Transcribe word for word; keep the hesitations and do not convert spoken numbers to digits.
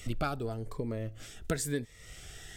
di Padoan come presidente.